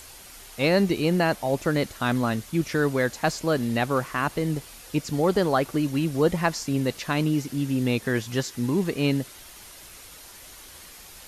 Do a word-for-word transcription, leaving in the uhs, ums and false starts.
And in that alternate timeline future where Tesla never happened, it's more than likely we would have seen the Chinese E V makers just move in